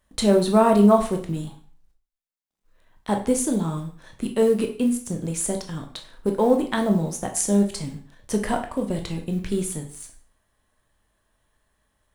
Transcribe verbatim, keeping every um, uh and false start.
Toes riding off with me." At this alarm, the ogre instantly set out, with all the animals that served him, to cut Corvetto in pieces.